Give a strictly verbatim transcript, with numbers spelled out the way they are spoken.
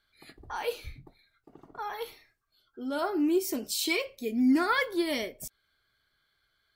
I, I love me some chicken nuggets.